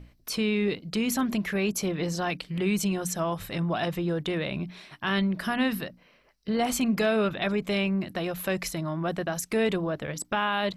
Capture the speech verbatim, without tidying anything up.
to do something creative is like losing yourself in whatever you're doing and kind of letting go of everything that you're focusing on, whether that's good or whether it's bad.